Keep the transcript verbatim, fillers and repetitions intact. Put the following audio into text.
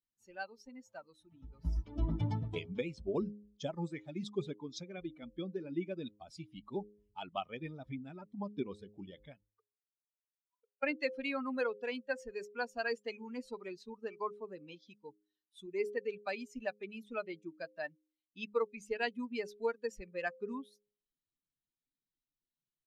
cancelados en Estados Unidos. En béisbol, Charros de Jalisco se consagra bicampeón de la Liga del Pacífico al barrer en la final a Tomateros de Culiacán. Frente frío número treinta se desplazará este lunes sobre el sur del Golfo de México, sureste del país y la península de Yucatán, y propiciará lluvias fuertes en Veracruz,